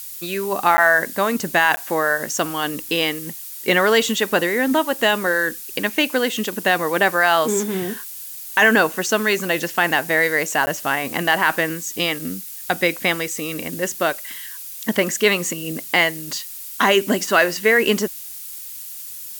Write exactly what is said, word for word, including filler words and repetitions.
You are going to bat for someone in in a relationship, whether you're in love with them or in a fake relationship with them or whatever else. Mm-hmm. I don't know. For some reason, I just find that very, very satisfying. And that happens in a big family scene in this book, a Thanksgiving scene. And I like, so I was very into